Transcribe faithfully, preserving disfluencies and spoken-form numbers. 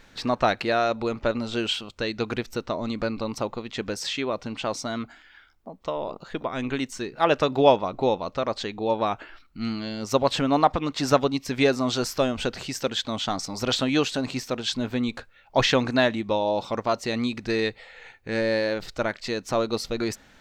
No tak, ja byłem pewny, że już w tej dogrywce to oni będą całkowicie bez sił, a tymczasem no to chyba Anglicy, ale to głowa, głowa, to raczej głowa. Zobaczymy, no na pewno ci zawodnicy wiedzą, że stoją przed historyczną szansą. Zresztą już ten historyczny wynik osiągnęli, bo Chorwacja nigdy w trakcie całego swojego